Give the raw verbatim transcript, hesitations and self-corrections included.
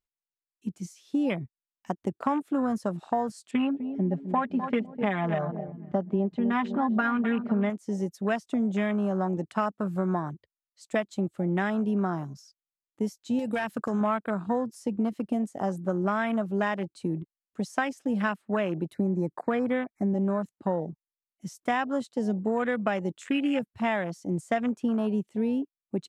It is here, at the confluence of Hull Stream and the forty-fifth parallel, that the international boundary commences its western journey along the top of Vermont, stretching for ninety miles. This geographical marker holds significance as the line of latitude precisely halfway between the equator and the North Pole. Established as a border by the Treaty of Paris in seventeen eighty-three, which